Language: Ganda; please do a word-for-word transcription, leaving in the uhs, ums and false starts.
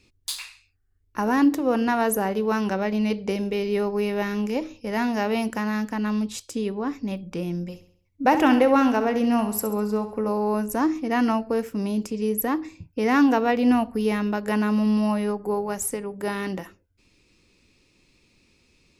Abantu bonna bazaalibwa nga balina eddembe ery'obwebange era nga benkanankana mu kitiibwa n'eddembe. Batondebwa nga balina obusobozi okulowooza era n'okwefumiitiriza era nga balina okuyambagana mu mwoyo gw'obwasseruganda.